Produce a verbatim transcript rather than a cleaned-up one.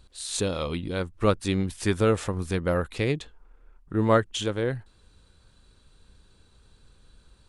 So you have brought him thither from the barricade? Remarked Javert.